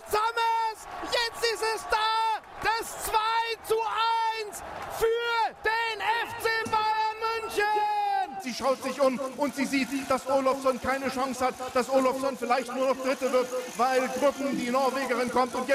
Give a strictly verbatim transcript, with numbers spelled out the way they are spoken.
Sammers, jetzt ist es da, das zwei zu eins für den F C Bayern München. Sie schaut sich um und sie sieht, dass Olofsson keine Chance hat, dass Olofsson vielleicht nur noch Dritte wird, weil Gruppen die Norwegerin kommt und jetzt